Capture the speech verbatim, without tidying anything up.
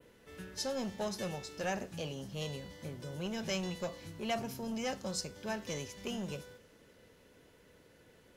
son en pos de mostrar el ingenio, el dominio técnico y la profundidad conceptual que distingue